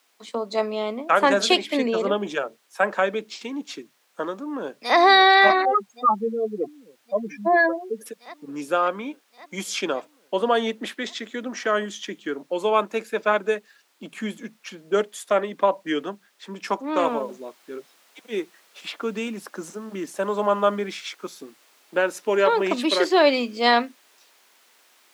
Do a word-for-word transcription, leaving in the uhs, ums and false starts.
olacağım yani. Abi sen çektin hiçbir şey diyelim. Kazanamayacaksın. Sen kaybedeceğin için. Anladın mı? Nizami yüz şınav. O zaman yetmiş beş çekiyordum. Şu an yüz çekiyorum. O zaman tek seferde iki yüz, üç yüz, dört yüz tane ip atlıyordum. Şimdi çok hmm. daha fazla atlıyorum. Gibi şişko değiliz kızım biz. Sen o zamandan beri şişkosun. Ben spor yapmayı Kanka, hiç bırak... bir şey söyleyeceğim.